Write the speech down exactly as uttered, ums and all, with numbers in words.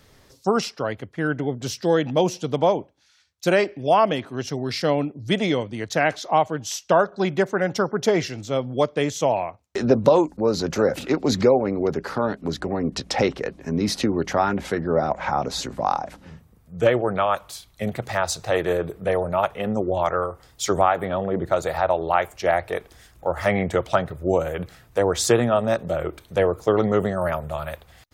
First strike appeared to have destroyed most of the boat. Today, lawmakers who were shown video of the attacks offered starkly different interpretations of what they saw. The boat was adrift. It was going where the current was going to take it, and these two were trying to figure out how to survive. They were not incapacitated. They were not in the water, surviving only because they had a life jacket or hanging to a plank of wood. They were sitting on that boat. They were clearly moving around on it.